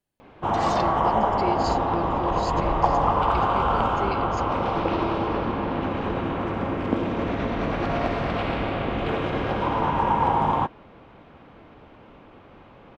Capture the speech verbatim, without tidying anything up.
Just in one stage or both stages. If people say it's